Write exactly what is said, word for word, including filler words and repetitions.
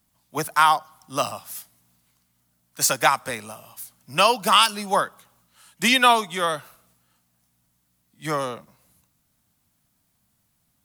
without love. This agape love. No godly work. Do you know your, your